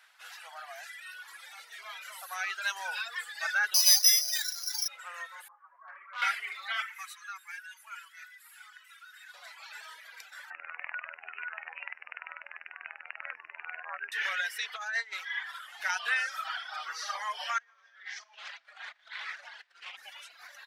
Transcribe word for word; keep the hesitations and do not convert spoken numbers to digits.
Sama kita nemo, pada dole di. Masuk apa itu semua loh kan? Pobrecito ahí, cadena,